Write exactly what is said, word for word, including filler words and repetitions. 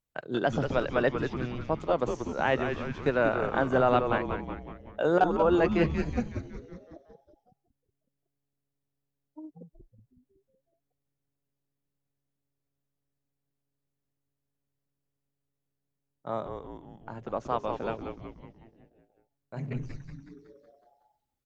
للاسف ما ما لعبتش من فتره، بس عادي مش مشكله انزل العب معاك. لا بقول لك ايه. اه هتبقى صعبه في الاول.